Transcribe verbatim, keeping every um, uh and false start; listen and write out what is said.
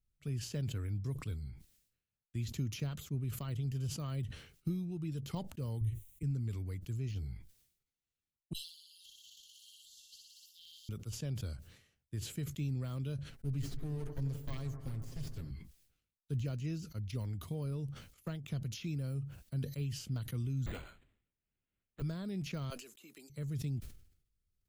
plays centre in Brooklyn. These two chaps will be fighting to decide who will be the top dog in the middleweight division. At the centre, this fifteen-rounder will be scored on the five-point system. The judges are John Coyle, Frank Cappuccino, and Ace Macaluza. The man in charge of keeping everything